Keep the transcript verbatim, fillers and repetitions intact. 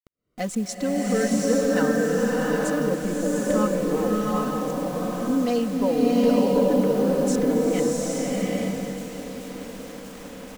As he still heard Zip howling and several people were talking all at once, he made bold to open the door and step in.